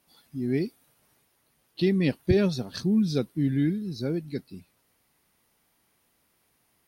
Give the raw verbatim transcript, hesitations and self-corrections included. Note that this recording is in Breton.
Ivez, kemer perzh ar c'houlzad ulul zavet ganti.